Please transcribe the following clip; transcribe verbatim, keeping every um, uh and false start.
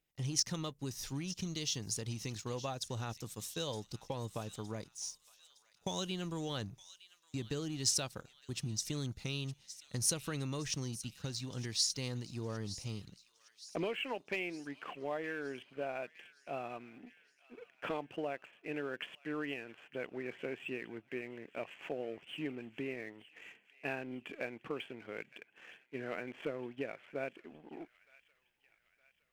and he's come up with three conditions that he thinks robots will have to fulfill to qualify for rights. Quality number one, the ability to suffer, which means feeling pain and suffering emotionally because you understand that you are in pain. Emotional pain requires that um, complex inner experience that we associate with being a full human being and and personhood, you know, and so yes, that